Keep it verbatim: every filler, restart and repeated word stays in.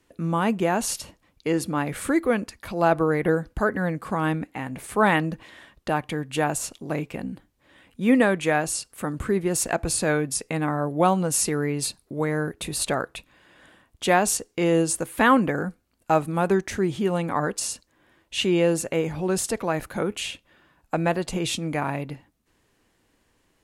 My guest is my frequent collaborator, partner in crime, and friend, Doctor Jess Lakin. You know Jess from previous episodes in our wellness series, Where to Start. Jess is the founder of Mother Tree Healing Arts. She is a holistic life coach, a meditation guide,